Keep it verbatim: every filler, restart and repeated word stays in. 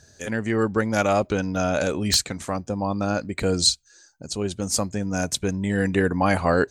interviewer bring that up and uh, at least confront them on that, because that's always been something that's been near and dear to my heart.